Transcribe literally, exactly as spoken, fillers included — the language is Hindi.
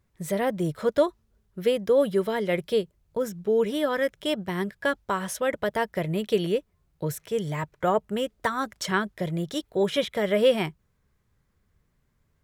ज़रा देखो तो, वे दो युवा लड़के उस बूढ़ी औरत के बैंक का पासवर्ड पता करने के लिए उसके लैपटॉप में ताक झाँक करने की कोशिश कर रहे हैं।